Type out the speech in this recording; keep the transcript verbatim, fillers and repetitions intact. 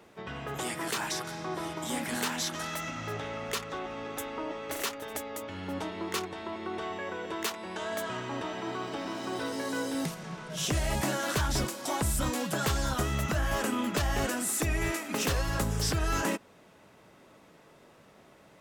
Екі ғашық, екі ғашық. Екі ғашық қосылды, бірін бірін сүйіп жүрек.